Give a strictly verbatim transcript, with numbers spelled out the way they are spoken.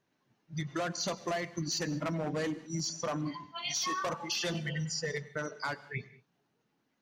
The blood supply to the centrum mobile is from the superficial middle cerebral artery.